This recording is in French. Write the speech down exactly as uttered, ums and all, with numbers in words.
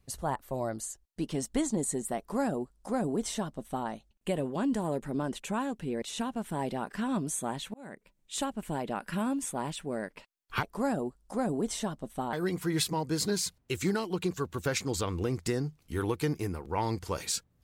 platforms. Because businesses that grow, grow with Shopify. Get a one dollar per month trial period at shopify.com slash work. Shopify.com slash work. Grow, grow with Shopify. Hiring for your small business? If you're not looking for professionals on LinkedIn, you're looking in the wrong place.